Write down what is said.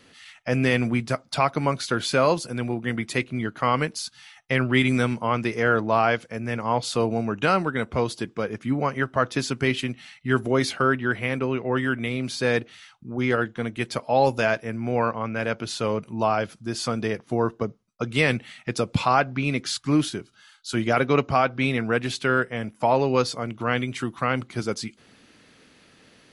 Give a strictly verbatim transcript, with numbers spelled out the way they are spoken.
and then we t- talk amongst ourselves, and then we're going to be taking your comments and reading them on the air live. And then also when we're done, we're going to post it. But if you want your participation, your voice heard, your handle, or your name said, we are going to get to all that and more on that episode live this Sunday at four. But again, it's a Podbean exclusive. So you got to go to Podbean and register and follow us on Grinding True Crime, because that's the